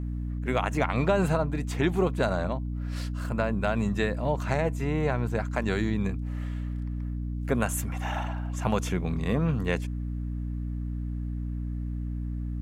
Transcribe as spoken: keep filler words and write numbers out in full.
그리고 아직 안 간 사람들이 제일 부럽지 않아요? 아, 난, 난 이제, 어, 가야지 하면서 약간 여유 있는. 끝났습니다. 삼오칠공님. 예.